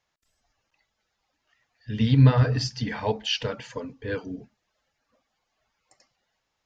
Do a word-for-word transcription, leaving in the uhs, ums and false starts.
Lima ist die Hauptstadt von Peru.